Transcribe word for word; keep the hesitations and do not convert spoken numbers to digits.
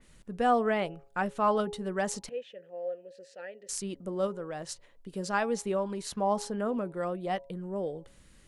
The bell rang. I followed to the recitation hall and was assigned a seat below the rest because I was the only small Sonoma girl yet enrolled.